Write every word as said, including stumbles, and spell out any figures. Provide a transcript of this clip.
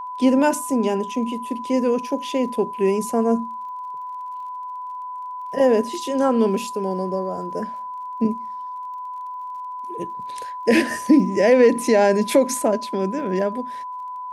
girmezsin yani. Çünkü Türkiye'de o çok şey topluyor. İnsanlar evet, hiç inanmamıştım ona da ben de. Evet yani çok saçma değil mi? Ya bu